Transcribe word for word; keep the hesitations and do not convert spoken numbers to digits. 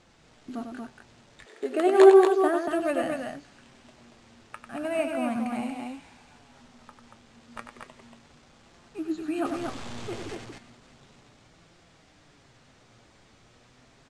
Look, look. You're getting a little fast over this. I'm gonna get going, okay? It was real. real.